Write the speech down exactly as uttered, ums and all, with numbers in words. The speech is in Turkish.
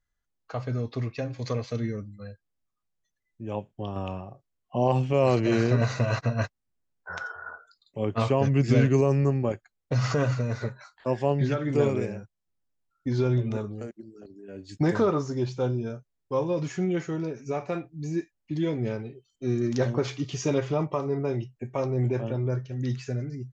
Kafede otururken fotoğrafları gördüm ben. Yapma. Ah be abi. Bak Ah şu be, an bir güzel. duygulandım bak. Kafam Güzel gitti günlerdi oraya. ya. Güzel Vallahi günlerdi. güzel günlerdi ya Ne cidden. kadar hızlı geçti Ali ya. Vallahi düşününce şöyle zaten bizi biliyorsun yani. Ee, Evet, yaklaşık iki sene falan pandemiden gitti. Pandemi ben deprem derken bir iki senemiz gitti.